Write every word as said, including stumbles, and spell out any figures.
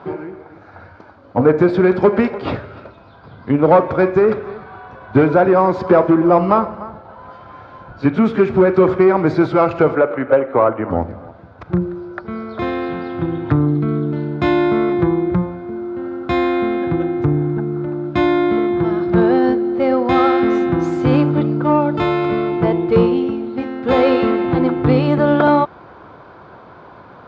On était sous les tropiques, une robe prêtée, deux alliances perdues le lendemain. C'est tout ce que je pouvais t'offrir, mais ce soir je t'offre la plus belle chorale du monde.